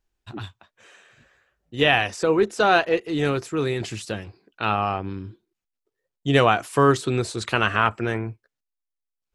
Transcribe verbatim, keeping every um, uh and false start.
Yeah. So it's, uh, it, you know, it's really interesting. Um, you know, at first when this was kind of happening,